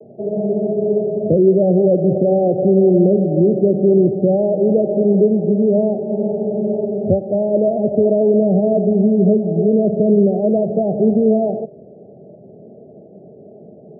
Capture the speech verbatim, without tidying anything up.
فإذا هو بشاة ميتة سائلة برجلها فقال أترون هذه هينة على صاحبها